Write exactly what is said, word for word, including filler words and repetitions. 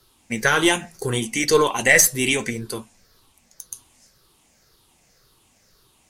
In Italia con il titolo Ad est di Rio Pinto.